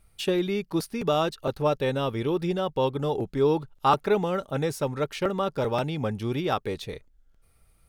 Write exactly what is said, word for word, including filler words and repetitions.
શૈલી કુસ્તીબાજ અથવા તેના વિરોધીના પગનો ઉપયોગ આક્રમણ અને સંરક્ષણમાં કરવાની મંજૂરી આપે છે.